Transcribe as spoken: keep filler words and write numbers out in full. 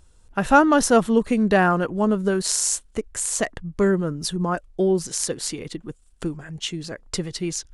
I found myself looking down at one of those thick-set Burmans whom I always associated with Fu Manchu's activities.